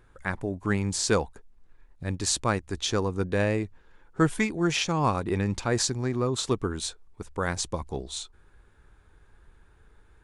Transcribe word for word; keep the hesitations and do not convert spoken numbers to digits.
apple green silk, and despite the chill of the day, her feet were shod in enticingly low slippers with brass buckles.